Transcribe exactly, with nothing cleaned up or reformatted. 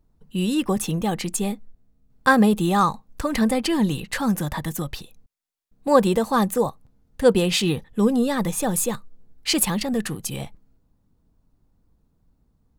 与异国情调之间，阿梅迪奥通常在这里创作他的作品。莫迪的画作，特别是卢尼亚的肖像，是墙上的主角。